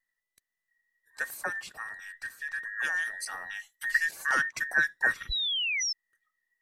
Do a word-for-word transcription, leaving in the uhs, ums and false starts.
The French army defeated William's army and he fled to Great Britain.